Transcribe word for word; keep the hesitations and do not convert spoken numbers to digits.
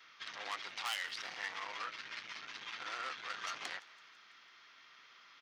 I want the tires to hang over. Uh, right about there.